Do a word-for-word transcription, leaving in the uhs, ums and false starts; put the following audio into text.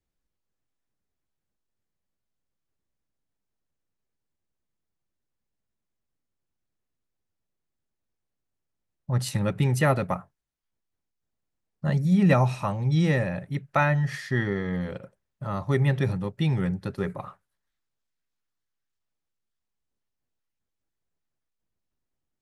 我请了病假的吧？那医疗行业一般是啊、会面对很多病人的，对吧？